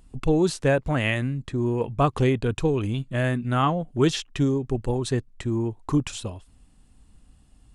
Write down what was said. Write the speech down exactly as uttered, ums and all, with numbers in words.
proposed that plan to Barclay de Tolly and now wished to propose it to Kutuzov.